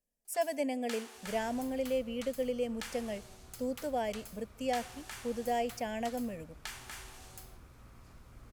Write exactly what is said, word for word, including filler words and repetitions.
ഉത്സവദിനങ്ങളിൽ ഗ്രാമങ്ങളിലെ വീടുകളിലെ മുറ്റങ്ങൾ തൂത്തുവാരി വൃത്തിയാക്കി പുതുതായി ചാണകം മെഴുകും.